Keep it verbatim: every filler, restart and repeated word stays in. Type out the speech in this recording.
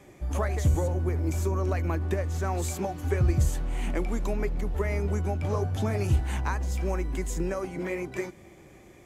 Price roll with me, sorta like my Dutch, I don't smoke Phillies. And we gon' make it rain, we gon' blow plenty. I just wanna get to know you, man, anything